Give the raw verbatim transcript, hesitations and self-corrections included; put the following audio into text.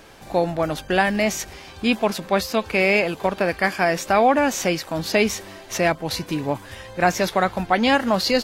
con buenos planes y por supuesto que el corte de caja a esta hora, seis con seis, sea positivo. Gracias por acompañarnos. Y